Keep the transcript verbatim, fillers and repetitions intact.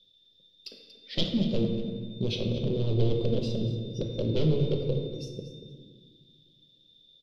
Шахматам є шановна великороса за кордоном викликалися.